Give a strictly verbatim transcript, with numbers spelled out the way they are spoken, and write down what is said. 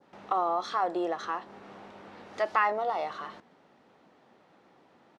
อ๋อข่าวดีเหรอคะจะตายเมื่อไหร่อะคะ